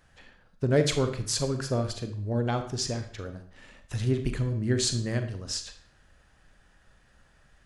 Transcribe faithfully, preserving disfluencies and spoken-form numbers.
The night's work had so exhausted and worn out this actor in it that he had become a mere somnambulist.